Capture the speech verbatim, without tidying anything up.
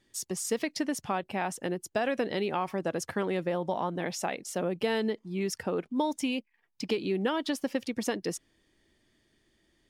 specific to this podcast, and it's better than any offer that is currently available on their site. So again, use code MULTI to get you not just the fifty percent discount,